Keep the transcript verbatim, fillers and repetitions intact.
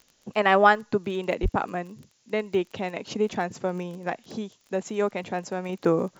and I want to be in that department then they can actually transfer me like he the C E O can transfer me to